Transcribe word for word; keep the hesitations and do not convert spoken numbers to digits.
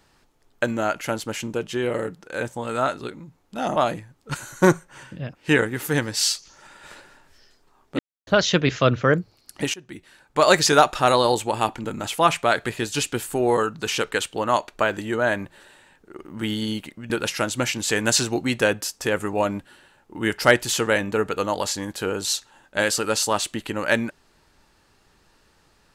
in that transmission, did you, or anything like that? It's like, no, aye. Yeah. Here, you're famous. But that should be fun for him. It should be. But like I say, that parallels what happened in this flashback, because just before the ship gets blown up by the U N, we, we did this transmission saying, this is what we did to everyone. We've tried to surrender, but they're not listening to us. Uh, it's like this last speaking of... And